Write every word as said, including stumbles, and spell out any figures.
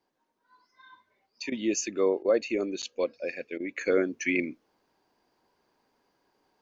Two years ago, right here on the spot, I had a recurrent dream.